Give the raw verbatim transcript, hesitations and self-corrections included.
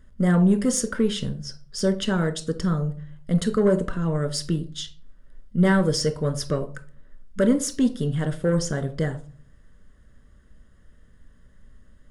Now mucus secretions surcharged the tongue and took away the power of speech. Now the sick one spoke, but in speaking had a foresight of death.